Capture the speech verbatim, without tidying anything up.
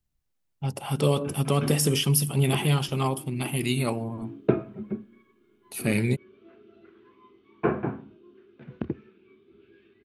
هت- هتقعد هتقعد تحسب الشمس في أنهي ناحية عشان أقعد في الناحية دي، أو تفهمني؟